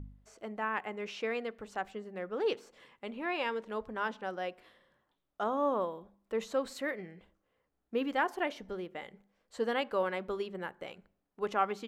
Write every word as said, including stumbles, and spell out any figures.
and that, and they're sharing their perceptions and their beliefs. And here I am with an open ajna, like, oh, they're so certain. Maybe that's what I should believe in. So then I go and I believe in that thing, which obviously